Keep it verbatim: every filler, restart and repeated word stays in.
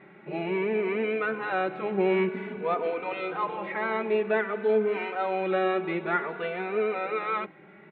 أمهاتهم وأولو الأرحام بعضهم أولى ببعض